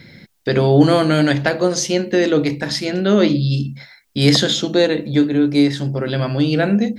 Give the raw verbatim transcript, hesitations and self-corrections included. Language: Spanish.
pero uno no, no está consciente de lo que está haciendo y, y eso es súper, yo creo que es un problema muy grande